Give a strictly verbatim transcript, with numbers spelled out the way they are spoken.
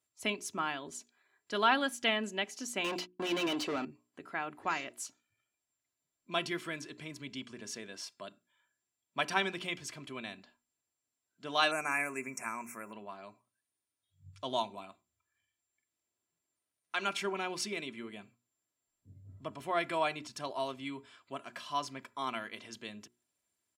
Saint smiles. Delilah stands next to Saint, leaning into him. The crowd quiets. My dear friends, it pains me deeply to say this, but my time in the camp has come to an end. Delilah and I are leaving town for a little while. A long while. I'm not sure when I will see any of you again. But before I go, I need to tell all of you what a cosmic honor it has been to